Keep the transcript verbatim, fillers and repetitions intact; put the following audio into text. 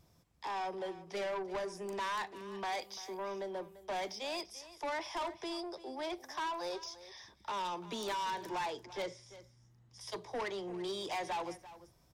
Um, there was not much room in the budget for helping with college, um, beyond like just supporting me as I was